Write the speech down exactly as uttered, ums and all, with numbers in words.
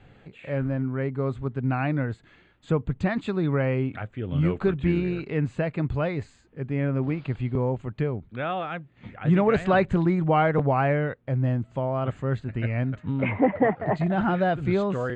and then Ray goes with the Niners. So potentially, Ray, I feel you could be here. in second place at the end of the week if you go oh for two. Well, I, I you know what I it's am. like to lead wire to wire and then fall out of first at the end. Mm. Do you know how that feels?